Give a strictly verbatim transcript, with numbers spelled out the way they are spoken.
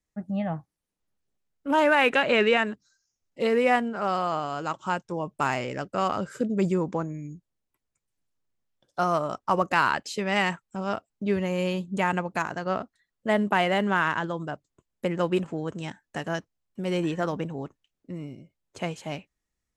เมื่อกี้เหรอไม่ไม่ก็เอเลี่ยนเอเลี่ยนเอ่อลักพาตัวไปแล้วก็ขึ้นไปอยู่บนเอ่ออวกาศใช่ไหมแล้วก็อยู่ในยานอวกาศแล้วก็แล่นไปแล่นมาอารมณ์แบบเป็นโรบินฮูดเงี้ยแต่ก็ไม่ได้ดีเท่าโรบินฮูดอืมใช่ใช่